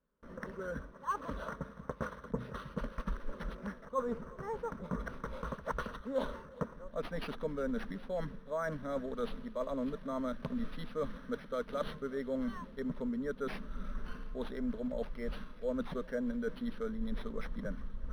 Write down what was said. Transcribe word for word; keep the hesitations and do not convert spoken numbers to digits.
Als nächstes kommen wir in eine Spielform rein, wo das die Ball-An- und Mitnahme in die Tiefe mit Steil-Klatsch-Bewegungen eben kombiniert ist, wo es eben darum auch geht, Räume zu erkennen in der Tiefe, Linien zu überspielen.